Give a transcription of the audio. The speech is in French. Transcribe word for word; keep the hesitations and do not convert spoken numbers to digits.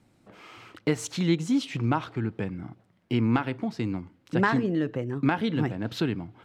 Est-ce qu'il existe une Marque Le Pen ? Et ma réponse est non. Marine Le Pen. Hein. Marine Le Pen, ouais. Absolument.